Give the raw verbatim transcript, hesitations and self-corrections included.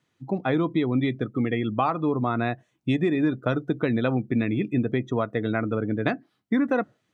ஐரோப்பிய ஒன்றியத்திற்கும் இடையில் பாரதூரமான எதிர் எதிர் கருத்துக்கள் நிலவும் பின்னணியில் இந்த பேச்சுவார்த்தைகள் நடந்து வருகின்றன. இருதரப்பு